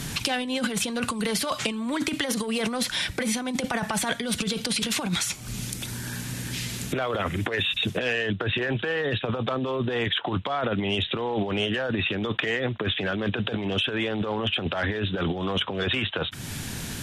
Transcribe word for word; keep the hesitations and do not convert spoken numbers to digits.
que ha venido ejerciendo el Congreso en múltiples gobiernos precisamente para pasar los proyectos y reformas? Laura, pues eh, el presidente está tratando de exculpar al ministro Bonilla diciendo que pues finalmente terminó cediendo a unos chantajes de algunos congresistas.